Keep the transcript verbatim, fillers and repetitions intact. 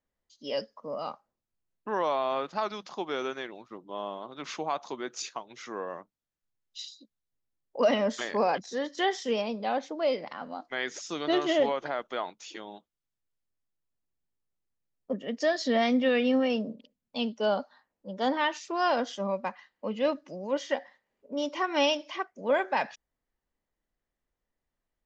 铁哥，是吧？他就特别的那种什么，他就说话特别强势，我跟你每说，这这誓言，你知道是为啥吗？每次跟他说就是他也不想听。我觉得真实原因就是因为你那个你跟他说的时候吧，我觉得不是你，他没他不是把